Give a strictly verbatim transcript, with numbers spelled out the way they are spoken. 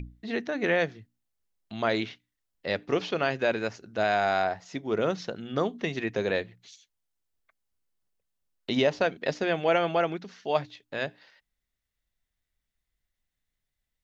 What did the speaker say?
direito à greve, mas é, profissionais da área da, da segurança não têm direito à greve. E essa, essa memória é uma memória muito forte, né?